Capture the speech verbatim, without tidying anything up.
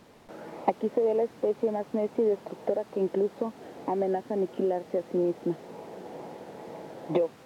Aquí se ve la especie más necia y destructora que incluso amenaza aniquilarse a sí misma. Yo.